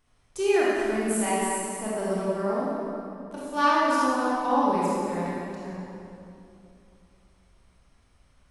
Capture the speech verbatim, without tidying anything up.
"Dear Princess," said the little girl, "the flowers will not always